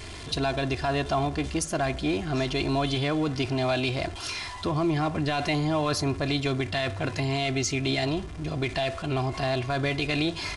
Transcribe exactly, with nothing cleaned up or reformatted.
चलाकर दिखा देता हूँ कि किस तरह की हमें जो इमोजी है वो दिखने वाली है। तो हम यहाँ पर जाते हैं और सिंपली जो भी टाइप करते हैं ए बी सी डी, यानी जो भी टाइप करना होता है अल्फ़ाबेटिकली,